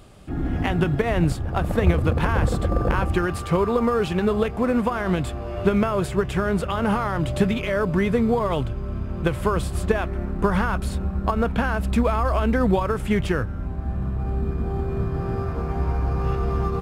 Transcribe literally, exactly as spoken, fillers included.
And the bend's a thing of the past. After its total immersion in the liquid environment, the mouse returns unharmed to the air-breathing world. The first step, perhaps, on the path to our underwater future.